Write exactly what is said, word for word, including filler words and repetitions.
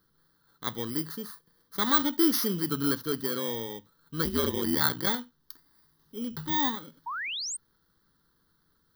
απολύξεις. Θα μάθω τι έχει συμβεί τον τελευταίο καιρό με Γιώργο Λιάγκα. Λοιπόν...